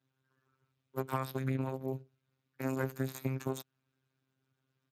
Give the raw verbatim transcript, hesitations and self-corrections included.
will possibly be mobile and leftist team tools.